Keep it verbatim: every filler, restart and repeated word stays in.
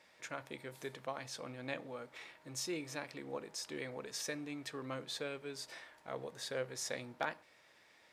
traffic of the device on your network and see exactly what it's doing, what it's sending to remote servers, uh, what the server is saying back.